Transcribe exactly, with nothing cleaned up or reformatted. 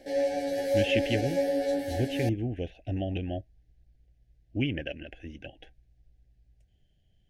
Monsieur Piron, retirez-vous votre amendement? Oui, madame la présidente.